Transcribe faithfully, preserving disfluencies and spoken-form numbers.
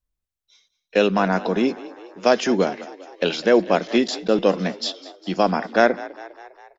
El manacorí va jugar els deu partits del torneig i va marcar